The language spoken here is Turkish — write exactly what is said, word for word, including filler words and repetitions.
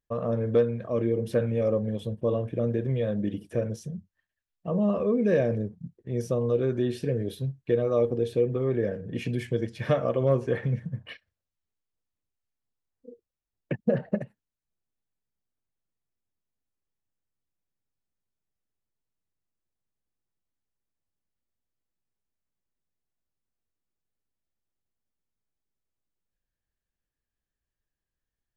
Hani ben arıyorum sen niye aramıyorsun falan filan dedim yani bir iki tanesini. Ama öyle yani insanları değiştiremiyorsun. Genelde arkadaşlarım da öyle yani. İşi düşmedikçe aramaz yani.